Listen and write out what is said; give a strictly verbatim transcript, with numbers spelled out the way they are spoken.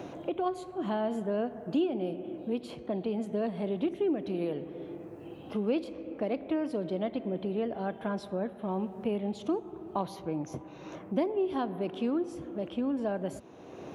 It also has the D N A, which contains the hereditary material, through which characters or genetic material are transferred from parents to offsprings. Then we have vacuoles. Vacuoles are the